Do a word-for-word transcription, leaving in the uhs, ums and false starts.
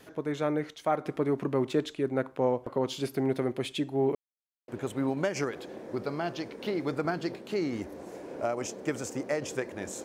podejrzanych. Czwarty podjął próbę ucieczki, jednak po około trzydziestominutowym pościgu. Because we will measure it with the magic key, with the magic key, uh, which gives us the edge thickness.